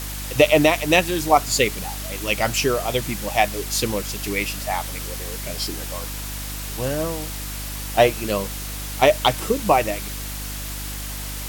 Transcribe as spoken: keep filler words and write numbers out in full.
And that and that there's a lot to say for that, right? Like, I'm sure other people had similar situations happening where they were kind of sitting there going, well, I, you know, I, I could buy that